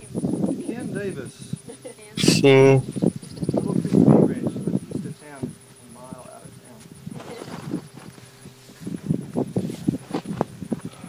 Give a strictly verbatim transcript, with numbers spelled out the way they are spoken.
Ken Davis. She. Little Creek Ranch, east of town, a mile out of town.